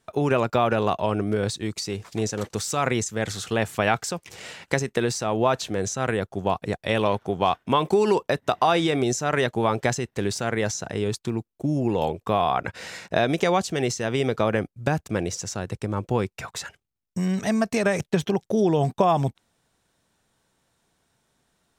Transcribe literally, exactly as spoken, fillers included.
uudella kaudella on myös yksi niin sanottu Saris versus leffa-jakso. Käsittelyssä on Watchmen sarjakuva ja elokuva. Mä oon kuullut, että aiemmin sarjakuvan käsittelysarjassa ei olisi tullut kuuloonkaan. Mikä Watchmenissa ja viime kauden Batmanissa sai tekemään poikkeuksen? Mm, en mä tiedä, että olisi tullut kuuloonkaan, mutta